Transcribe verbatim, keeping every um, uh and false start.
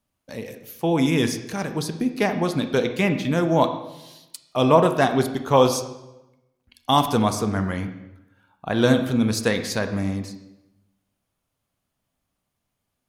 Four years. God, it was a big gap, wasn't it? But again, do you know what? A lot of that was because after muscle memory, I learned from the mistakes I'd made.